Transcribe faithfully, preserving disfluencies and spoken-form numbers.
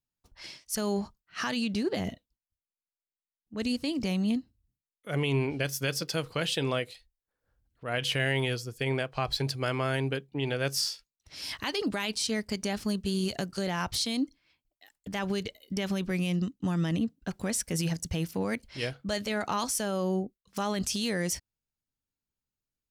So how do you do that? What do you think, Damien? I mean, that's that's a tough question. Like, ride sharing is the thing that pops into my mind, but you know, that's. I think ride share could definitely be a good option. That would definitely bring in more money, of course, because you have to pay for it. Yeah. But there are also volunteers